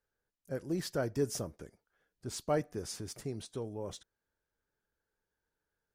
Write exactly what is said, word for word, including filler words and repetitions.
At least I did something. Despite this, his team still lost.